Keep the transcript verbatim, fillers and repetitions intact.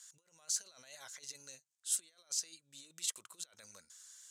बोरमा सोलानाय आखाइजोंनो सुयालासै बियो बिस्कुटखौ जादोंमोन।